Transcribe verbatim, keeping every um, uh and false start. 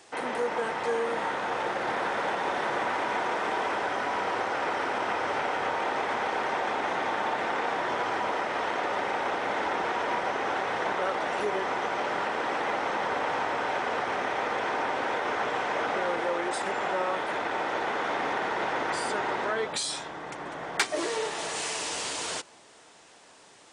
can go back there. Hit it. There we go, we just hit the dock. Set the brakes.